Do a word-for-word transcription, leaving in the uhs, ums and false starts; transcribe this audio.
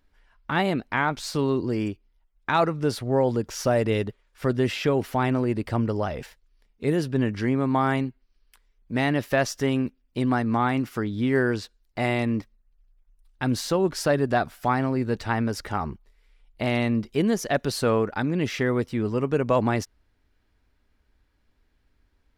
I am absolutely out of this world excited for this show finally to come to life. It has been a dream of mine, manifesting in my mind for years, and I'm so excited that finally the time has come. And in this episode, I'm going to share with you a little bit about my